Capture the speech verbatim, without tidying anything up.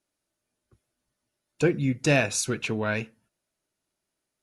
Don't you dare switch away.